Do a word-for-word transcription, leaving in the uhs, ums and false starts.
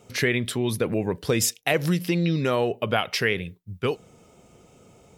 Trading tools that will replace everything you know about trading. Built